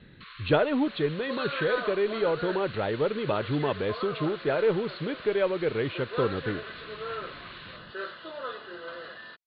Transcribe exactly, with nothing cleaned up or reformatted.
જ્યારે હું ચેન્નઈમાં શેર કરેલી ઓટોમાં ડ્રાઈવરની બાજુમાં બેસું છું ત્યારે હું સ્મિત કર્યા વગર રહી શકતો નથી.